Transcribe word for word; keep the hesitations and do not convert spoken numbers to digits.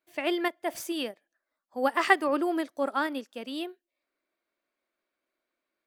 في علم التفسير هو أحد علوم القرآن الكريم